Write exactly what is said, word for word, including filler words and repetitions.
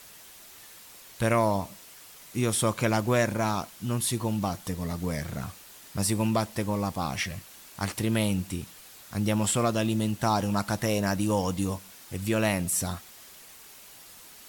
Però io so che la guerra non si combatte con la guerra, ma si combatte con la pace, altrimenti andiamo solo ad alimentare una catena di odio e violenza.